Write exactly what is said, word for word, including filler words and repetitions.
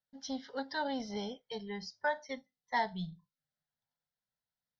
motif autorisé est le spotted tabby.